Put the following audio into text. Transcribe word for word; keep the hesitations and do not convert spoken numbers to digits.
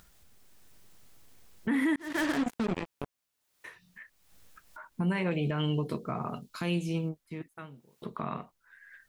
花より団子とか、怪人じゅうさん号とか、